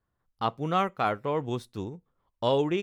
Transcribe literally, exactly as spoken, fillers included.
আপোনাৰ কাৰ্টৰ বস্তু অউৰিক